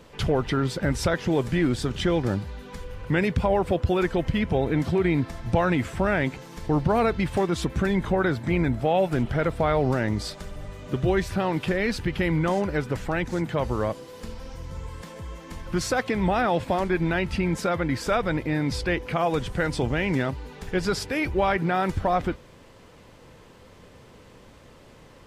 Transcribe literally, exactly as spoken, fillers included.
tortures, and sexual abuse of children. Many powerful political people, including Barney Frank, were brought up before the Supreme Court as being involved in pedophile rings. The Boys Town case became known as the Franklin cover-up. The Second Mile, founded in nineteen seventy-seven in State College, Pennsylvania, is a statewide nonprofit